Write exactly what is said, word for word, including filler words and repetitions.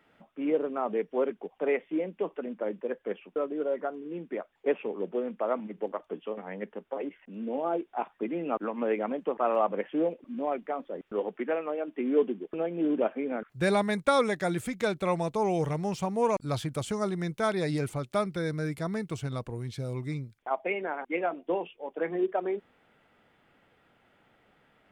pierna de puerco, trescientos treinta y tres pesos. La libra de carne limpia, eso lo pueden pagar muy pocas personas en este país. No hay aspirina, los medicamentos para la presión no alcanzan. En los hospitales no hay antibióticos, no hay ni duracina. De lamentable califica el traumatólogo Ramón Zamora la situación alimentaria y el faltante de medicamentos en la provincia de Holguín. Apenas llegan dos o tres medicamentos.